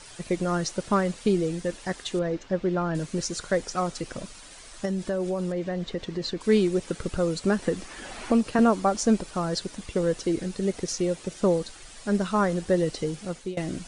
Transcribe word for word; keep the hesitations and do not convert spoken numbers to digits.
recognised the fine feeling that actuates every line of Missus Craik's article, and though one may venture to disagree with the proposed method, one cannot but sympathise with the purity and delicacy of the thought, and the high nobility of the aim.